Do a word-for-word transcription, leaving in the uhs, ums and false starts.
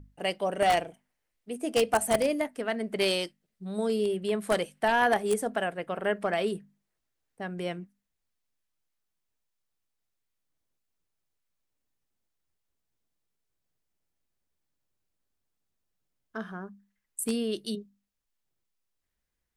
recorrer. Viste que hay pasarelas que van entre muy bien forestadas y eso para recorrer por ahí también. Ajá. Sí, y